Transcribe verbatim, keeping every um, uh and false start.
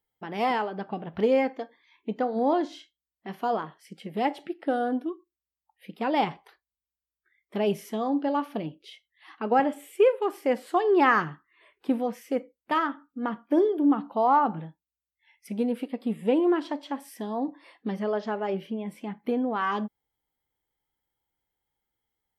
amarela, da cobra preta. Então, hoje é falar, se estiver te picando, fique alerta. Traição pela frente. Agora, se você sonhar que você está matando uma cobra, significa que vem uma chateação, mas ela já vai vir assim atenuada.